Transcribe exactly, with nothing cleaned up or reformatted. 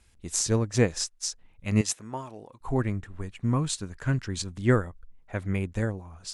It still exists, and is the model according to which most of the countries of Europe have made their laws.